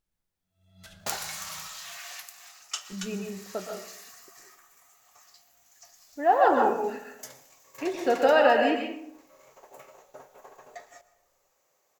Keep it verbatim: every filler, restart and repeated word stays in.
اديني اتفضل. برافو، ايه الشطارة دي؟